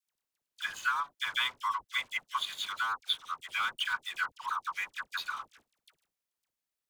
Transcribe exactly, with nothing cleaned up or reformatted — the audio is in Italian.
Le zampe vengono quindi posizionate sulla bilancia ed accuratamente pesate.